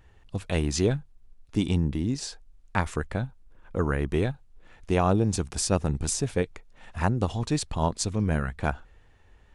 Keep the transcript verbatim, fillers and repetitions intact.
of Asia, the Indies, Africa, Arabia, the islands of the southern Pacific, and the hottest parts of America.